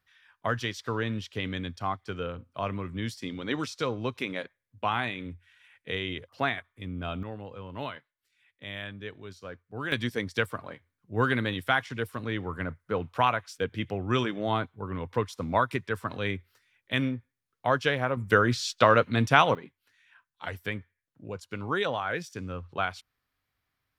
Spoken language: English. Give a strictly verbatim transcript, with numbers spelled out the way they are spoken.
R J Scaringe came in and talked to the Automotive News team when they were still looking at buying a plant in uh, Normal, Illinois. And it was like, we're going to do things differently. We're going to manufacture differently. We're going to build products that people really want. We're going to approach the market differently. And R J had a very startup mentality. I think what's been realized in the last